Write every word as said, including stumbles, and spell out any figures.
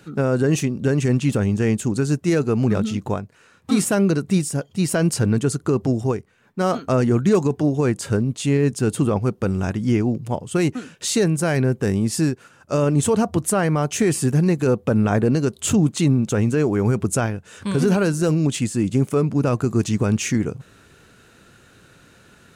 呃人群人权暨转型这一处，这是第二个幕僚机关。嗯、第三个的第三第三层呢，就是各部会。那呃有六个部会承接着促转会本来的业务，齁，所以现在呢，等于是呃你说他不在吗？确实，他那个本来的那个促进转型这些委员会不在了，可是他的任务其实已经分布到各个机关去了。